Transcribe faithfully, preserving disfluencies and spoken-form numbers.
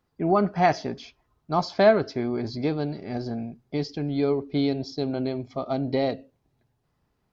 In one passage, Nosferatu is given as an Eastern European synonym for undead.